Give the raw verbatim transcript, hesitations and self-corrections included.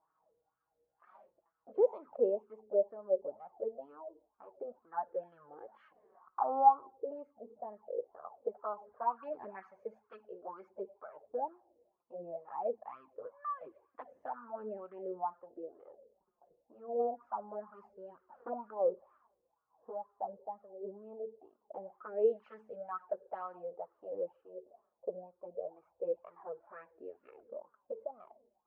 Just in case this person will connect with you, I think not really much. Um, please distance yourself because having a narcissistic, egoistic person in your life, I don't know if that's someone you really want to be with. You want someone who's humble, who has some sense of humility, and courageous enough to tell you that he or she committed a mistake and have hurt you, Virgo. Isn't it?